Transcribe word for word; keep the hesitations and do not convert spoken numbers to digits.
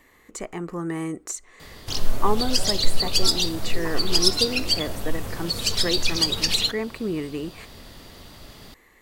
to implement almost like second nature money saving tips that have come straight from my Instagram community.